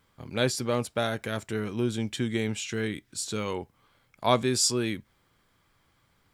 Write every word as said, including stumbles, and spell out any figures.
Um, nice to bounce back after losing two games straight. So obviously